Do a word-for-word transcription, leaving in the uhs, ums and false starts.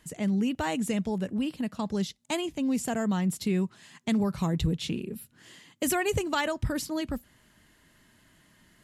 and lead by example that we can accomplish anything we set our minds to and work hard to achieve. Is there anything vital personally,